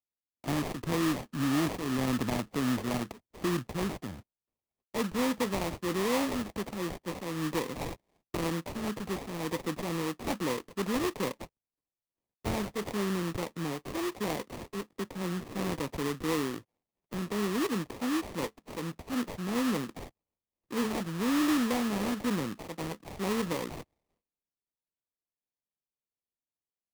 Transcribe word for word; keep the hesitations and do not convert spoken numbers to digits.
I suppose you also learned about things like food tasting. A group of us would always to taste the same dish and try to decide if the general public would like it. As the cleaning got more complex, it became harder to agree, and there were even conflicts and tense moments. We had really long arguments about flavours.